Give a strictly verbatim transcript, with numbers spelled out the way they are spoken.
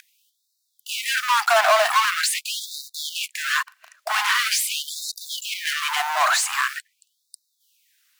Ei varmaankaan ole olemassa tietoa kuin häissä ihmeellinen morsian.